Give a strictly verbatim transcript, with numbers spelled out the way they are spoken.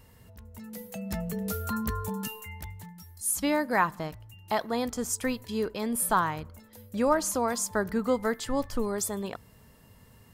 Spherographic, Atlanta Street View Inside, your source for Google Virtual Tours in the